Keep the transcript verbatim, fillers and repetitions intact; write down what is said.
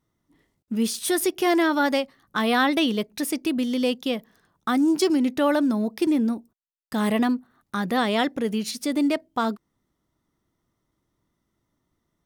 വിശ്വസിക്കാനാവാതെ അയാൾടെ electricity ബില്ലിലേക്ക് അഞ്ച് മിനിറ്റോളം നോക്കിനിന്നു, കാരണം അത് അയാൾ പ്രതീക്ഷിച്ചതിൻറെ പകു